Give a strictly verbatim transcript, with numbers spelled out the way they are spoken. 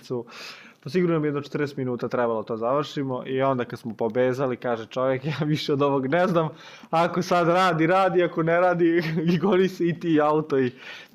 Sigurno nam jedno četrdeset minuta trebalo to završimo i onda kad smo pobezali, kaže čovjek, ja više od ovog ne znam, ako sad radi, radi, ako ne radi, goli se i ti auto i